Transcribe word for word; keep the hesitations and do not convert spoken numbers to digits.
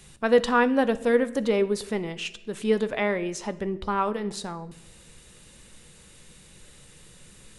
By the time that a third of the day was finished, the field of Ares had been plowed and sown.